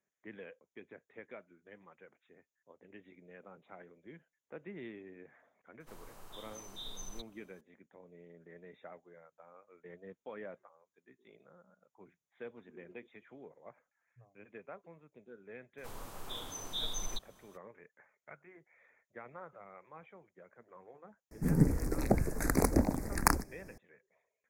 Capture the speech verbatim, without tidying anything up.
딜레 그저 태가들 내 맞아 같이 어 된지기 내단 차용도 다디 간데서 그래 그런 용기를 지금 돈이 내내 샤고야다 내내 뽀야다 되지나 그 세부지 내내 개추어와 그래다 공주인데 렌트 타투랑 돼 다디 야나다 마쇼 약간 나오나 매니저